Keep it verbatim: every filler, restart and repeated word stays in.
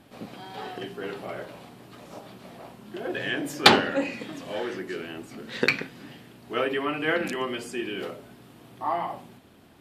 Are you afraid of fire? Good answer. That's always a good answer. Willie, do you want to do it, or do you want Miss C to do it? Oh.